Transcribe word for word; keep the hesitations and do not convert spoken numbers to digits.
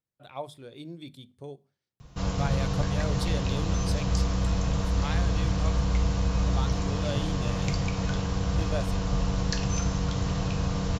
afsløre, inden vi gik på, var jeg, kom jeg jo til at nævne en ting. For mig er det jo nok på mange måder en af, det er i hvert fald